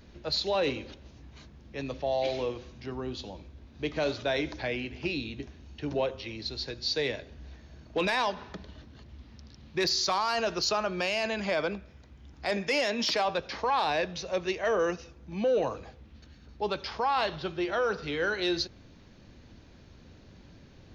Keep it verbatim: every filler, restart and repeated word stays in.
a slave in the fall of Jerusalem because they paid heed to what Jesus had said. Well, now, this sign of the Son of Man in heaven, and then shall the tribes of the earth mourn. Well, the tribes of the earth here is